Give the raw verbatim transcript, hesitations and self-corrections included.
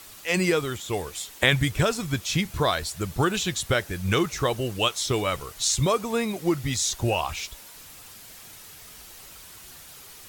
any other source. And because of the cheap price, the British expected no trouble whatsoever. Smuggling would be squashed.